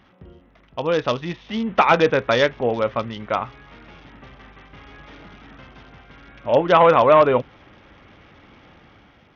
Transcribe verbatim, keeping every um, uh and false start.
咁我哋首先先打嘅就係第一個嘅訓練家。好，一開頭咧，我哋用